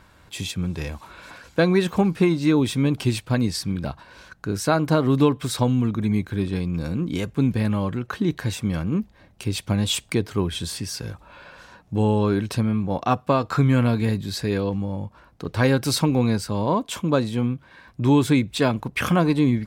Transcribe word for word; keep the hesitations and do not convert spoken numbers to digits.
주시면 돼요. 백뮤직 홈페이지에 오시면 게시판이 있습니다. 그 산타 루돌프 선물 그림이 그려져 있는 예쁜 배너를 클릭하시면 게시판에 쉽게 들어오실 수 있어요. 뭐 이를테면 뭐 아빠 금연하게 해주세요. 뭐 또 다이어트 성공해서 청바지 좀 누워서 입지 않고 편하게 좀